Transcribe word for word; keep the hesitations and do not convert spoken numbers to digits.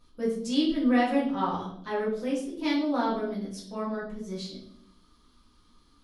With deep and reverent awe, I replaced the candelabrum in its former position.